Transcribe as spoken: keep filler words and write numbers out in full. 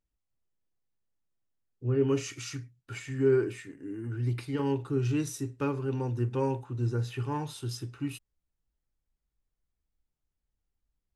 Oui, moi, je, je suis, je suis, euh, je suis- euh, les clients que j'ai, c'est pas vraiment des banques ou des assurances, c'est plus